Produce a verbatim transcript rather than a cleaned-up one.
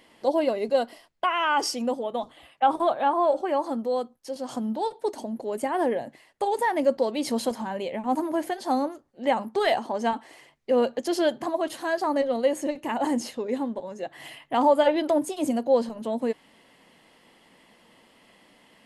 都会有一个大型的活动，然后然后会有很多就是很多不同国家的人都在那个躲避球社团里，然后他们会分成两队，好像有就是他们会穿上那种类似于橄榄球一样的东西，然后在运动进行的过程中会。